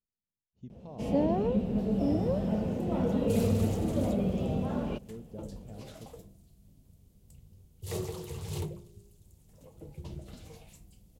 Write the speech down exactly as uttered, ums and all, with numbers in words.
He paused. Sir? Down the path quickly.